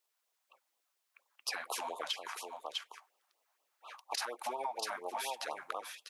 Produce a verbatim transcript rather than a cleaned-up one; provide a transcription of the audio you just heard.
잘 구워가지고 잘 구워가지고 잘 구워가고 잘 먹을 수 있지 않을까?